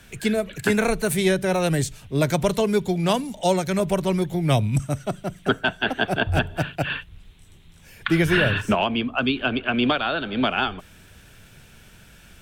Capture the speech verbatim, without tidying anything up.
Quina, quina ratafia t'agrada més? La que porta el meu cognom o la que no porta el meu cognom? Digues, digues. No, a mi a mi, a mi, a mi m'agraden, a mi m'agraden.